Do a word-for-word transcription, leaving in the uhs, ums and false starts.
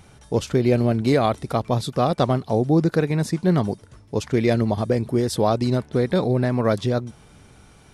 ඔස්ට්‍රේලියානුවන්ගේ ආර්ථික අපහසුතා තමන් අවබෝධ කරගෙන සිටින නමුත් ඔස්ට්‍රේලියානු මහ බැංකුවේ ස්වාධීනත්වයට ඕනෑම රජයක්